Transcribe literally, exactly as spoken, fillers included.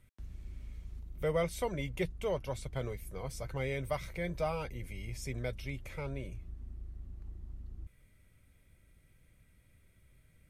Fe welsom ni gito dros y penwythnos ac mae e'n fachgen da i fi sy'n medru canu.